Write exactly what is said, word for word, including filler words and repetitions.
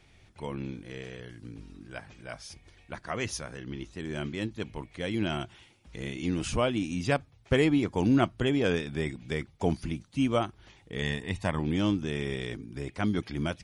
con eh, las, las, las cabezas del Ministerio de Ambiente, porque hay una eh, inusual y, y ya previa, con una previa de, de, de conflictiva, eh, esta reunión de, de cambio climático